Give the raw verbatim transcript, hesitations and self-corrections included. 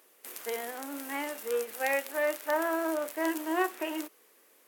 Soon as these words were spoken, the pain